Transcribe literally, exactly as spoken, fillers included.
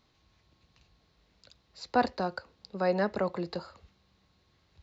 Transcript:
спартак война проклятых